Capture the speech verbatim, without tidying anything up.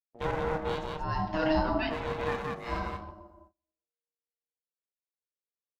الدوري الأوروبي.